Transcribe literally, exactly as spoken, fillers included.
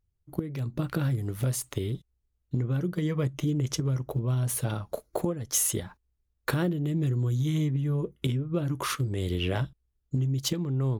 kwega mpaka aha yunivasite nibarugayo batiine eki barikubaasa kukora kisya kandi n'emirimo y'ebyo ebi barikushomerera ni mikye munonga.